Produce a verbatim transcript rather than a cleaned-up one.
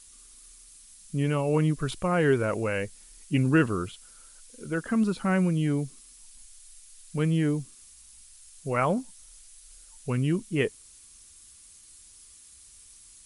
You know, when you perspire that way in rivers, there comes a time when you, when you, well, when you it.